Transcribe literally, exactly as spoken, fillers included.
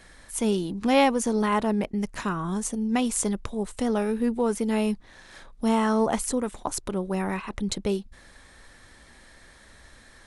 See, Blair was a lad I met in the cars, and Mason a poor fellow who was in a, well, a sort of hospital where I happened to be.